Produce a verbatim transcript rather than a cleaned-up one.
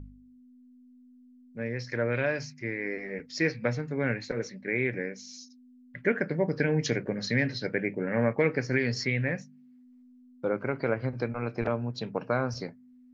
No, y es que la verdad es que sí es bastante buena, la historia es increíble. Es... Creo que tampoco tiene mucho reconocimiento esa película, ¿no? Me acuerdo que salió en cines, pero creo que la gente no le tiraba mucha importancia.